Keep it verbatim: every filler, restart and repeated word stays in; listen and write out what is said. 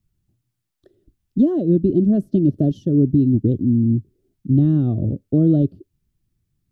Yeah, it would be interesting if that show were being written now, or like